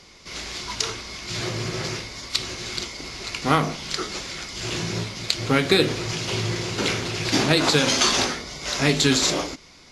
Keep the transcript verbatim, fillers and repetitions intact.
Wow, very good. I hate to, I hate to